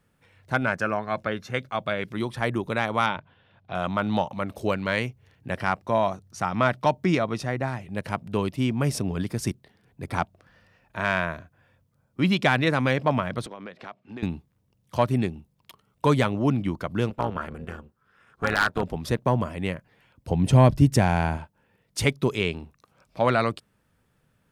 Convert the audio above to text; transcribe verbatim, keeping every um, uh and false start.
ท่านอาจจะลองเอาไปเช็คเอาไปประยุกต์ใช้ดูก็ได้ว่าเอ่อมันเหมาะมันควรไหมนะครับก็สามารถ copy เอาไปใช้ได้นะครับโดยที่ไม่สงวนลิขสิทธิ์นะครับอ่าวิธีการที่จะทำให้เป้าหมายประสบความสำเร็จครับหนึ่งข้อที่หนึ่งก็ยังวุ่นอยู่กับเรื่องเป้าหมายเหมือนเดิมเวลาตัวผมเซตเป้าหมายเนี่ยผมชอบที่จะเช็คตัวเองเพราะเวลาเรา